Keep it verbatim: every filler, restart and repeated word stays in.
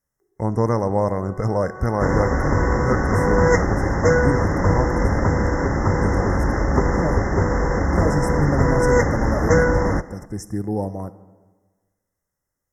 on todella vaarallinen pelaaja, pelaaja hyökkäyssuuntaan. Joo, siis nimenomaan se, että pystyy luomaan